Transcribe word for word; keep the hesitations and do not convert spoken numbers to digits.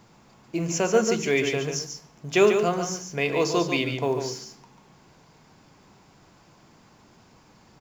In certain situations, jail terms may also be imposed.